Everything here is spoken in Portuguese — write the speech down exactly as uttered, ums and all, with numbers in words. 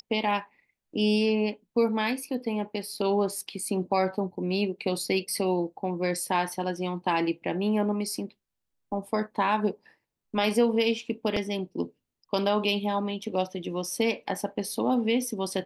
esperar. E por mais que eu tenha pessoas que se importam comigo, que eu sei que se eu conversasse elas iam estar ali para mim, eu não me sinto confortável. Mas eu vejo que, por exemplo, quando alguém realmente gosta de você, essa pessoa vê se você